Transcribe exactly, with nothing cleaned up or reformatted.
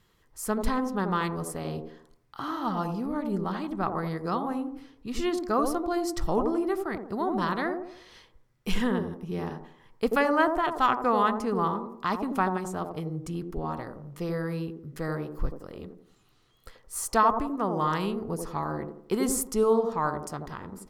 Sometimes my mind will say, oh, you already lied about where you're going. You should just go someplace totally different. It won't matter. Yeah. If I let that thought go on too long, I can find myself in deep water very, very quickly. Stopping the lying was hard. It is still hard sometimes.